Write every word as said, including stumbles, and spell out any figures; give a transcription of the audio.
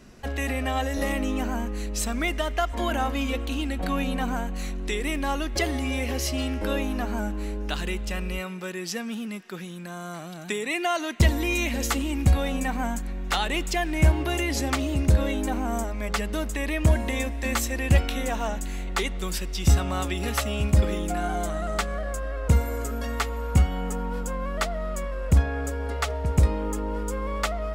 तेरे नाल लैनियां समय दा तां पूरा भी यकीन कोई ना, तेरे नालों चलिए हसीन कोई ना, तारे चन्ने अंबर जमीन कोई ना, तेरे नालों चलिए हसीन कोई ना, तारे चन्ने अंबर जमीन कोई ना। मैं जदों तेरे मोढे उत्ते सिर रखिया, ए तो सच्ची समा भी हसीन कोई ना।